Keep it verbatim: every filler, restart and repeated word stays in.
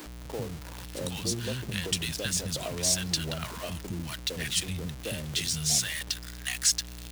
And today's lesson is going to be centered around what actually Jesus said next.